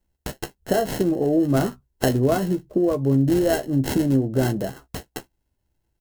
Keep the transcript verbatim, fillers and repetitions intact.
Kassim Ouma aliwahi kuwa bondia nchini Uganda.